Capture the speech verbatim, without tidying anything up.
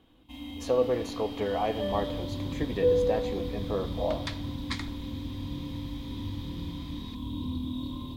Celebrated sculptor Ivan Martos contributed a statue of Emperor Paul.